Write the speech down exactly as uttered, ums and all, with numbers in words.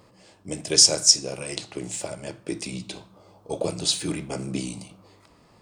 mentre sazi da re il tuo infame appetito, o quando sfiori i bambini,